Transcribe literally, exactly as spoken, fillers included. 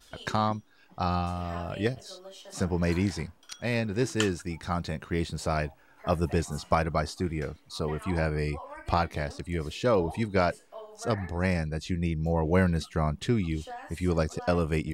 dot com. Uh, yes, simple made easy. And this is the content creation side of the business, Biter By Studio. So if you have a podcast, if you have a show, if you've got some brand that you need more awareness drawn to you, if you would like to elevate your